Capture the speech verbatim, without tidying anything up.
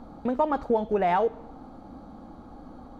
มึงต้องมาทวงกูแล้ว